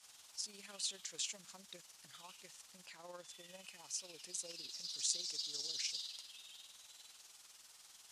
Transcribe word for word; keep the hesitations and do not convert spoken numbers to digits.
See how Sir Tristram hunteth, and hawketh, and cowereth in the castle with his lady, and forsaketh your worship.